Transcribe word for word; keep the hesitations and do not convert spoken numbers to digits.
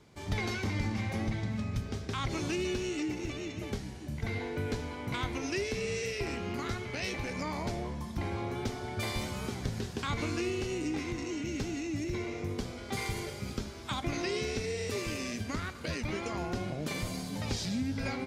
I believe, I believe my baby gone. I believe, I believe my baby gone. She left